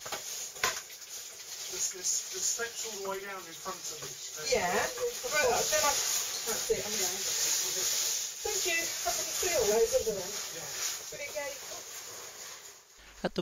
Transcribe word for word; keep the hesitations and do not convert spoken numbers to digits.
There's, there's, there's steps all the way down in front of it. Yeah, but then I can't see it. I'm going to Thank you. I couldn't see all those other ones. Yeah. Pretty gay. At the